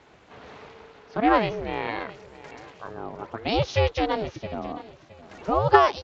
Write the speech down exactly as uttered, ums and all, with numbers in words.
それはですね、あの、練習中なんですけど、動画いっ